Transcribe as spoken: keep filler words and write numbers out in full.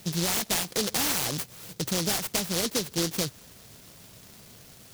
drop off in ads. It turns out special interest groups have